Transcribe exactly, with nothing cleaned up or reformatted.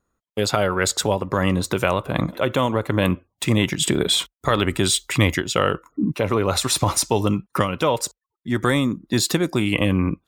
has higher risks while the brain is developing. I don't recommend teenagers do this, partly because teenagers are generally less responsible than grown adults. Your brain is typically in